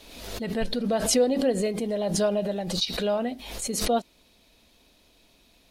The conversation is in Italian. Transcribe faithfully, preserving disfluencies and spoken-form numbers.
Le perturbazioni presenti nella zona dell'anticiclone si spostano